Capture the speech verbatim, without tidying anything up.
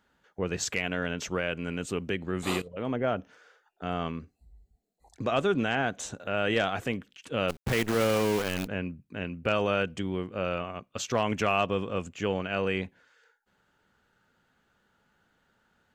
or they scan her and it's red, and then it's a big reveal. Like, oh my God. Um, but other than that, uh, yeah, I think uh, Pedro and and and Bella do a, a strong job of, of Joel and Ellie.